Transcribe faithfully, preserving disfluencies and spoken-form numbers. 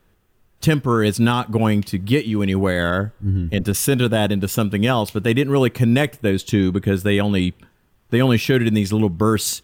temper is not going to get you anywhere, mm-hmm. and to center that into something else. But they didn't really connect those two because they only they only showed it in these little bursts